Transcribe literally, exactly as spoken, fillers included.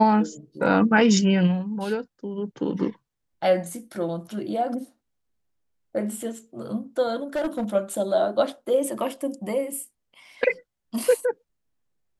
Nossa, imagino. Molhou tudo, tudo. Aí eu disse, pronto. E agora? Eu disse, eu não tô, eu não quero comprar outro celular. Eu gosto desse, eu gosto tanto desse.